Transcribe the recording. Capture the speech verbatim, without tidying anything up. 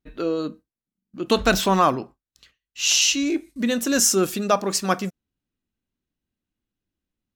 tot personalul. Și, bineînțeles, fiind aproximativ